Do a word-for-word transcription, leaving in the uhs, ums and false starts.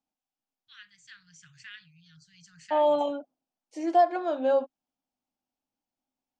画的像个小鲨鱼一样，所以叫鲨鱼座。哦，其实它根本没有